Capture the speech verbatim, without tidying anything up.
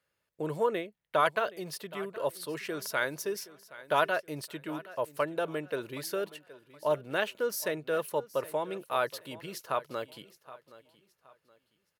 उन्होंने Tata institute of social sciences, Tata institute of fundamental research और national centre for performing arts की भी स्थापना की।